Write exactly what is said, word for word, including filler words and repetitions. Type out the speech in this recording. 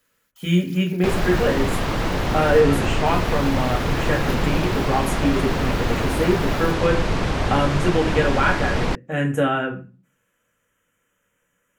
He he makes some great plays. Uh, it was a shot from uh, from Shannon D. Bobrovsky was able to make the initial save. The Kerfoot um, was able to get a whack at it, and uh,